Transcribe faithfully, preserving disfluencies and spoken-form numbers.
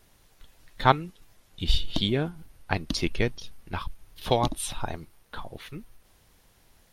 Kann ich hier ein Ticket nach Pforzheim kaufen?